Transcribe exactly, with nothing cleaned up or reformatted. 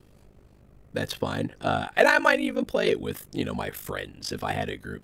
that's fine. Uh, and I might even play it with, you know, my friends if I had a group.